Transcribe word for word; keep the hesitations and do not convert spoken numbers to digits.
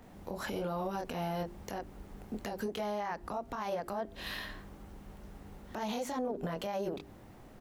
โอเคแล้วอะแกแต่แต่คือแกอะก็ไปอะก็ไปให้สนุกนะแกอยู่